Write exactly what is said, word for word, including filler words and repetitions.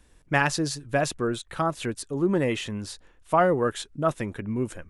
Masses, vespers, concerts, illuminations, fireworks, nothing could move him.